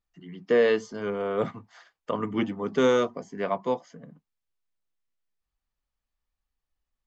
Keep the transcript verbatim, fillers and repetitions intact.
c'est les vitesses, heu, dans le bruit du moteur, enfin, c'est des rapports, c'est